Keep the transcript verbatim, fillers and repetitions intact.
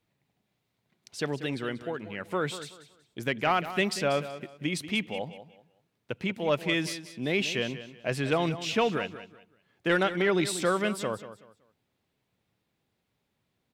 Several things are important here. First is that God thinks of these people, the people of his nation, as his own children. They're not merely servants or